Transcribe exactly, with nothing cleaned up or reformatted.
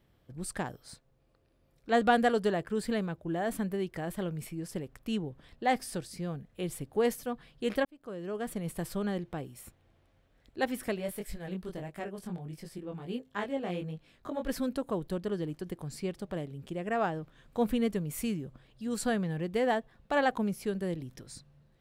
buscados. Las bandas Los de la Cruz y la Inmaculada están dedicadas al homicidio selectivo, la extorsión, el secuestro y el tráfico de drogas en esta zona del país. La Fiscalía Seccional imputará cargos a Mauricio Silva Marín, alias La N, como presunto coautor de los delitos de concierto para delinquir agravado, con fines de homicidio y uso de menores de edad para la comisión de delitos.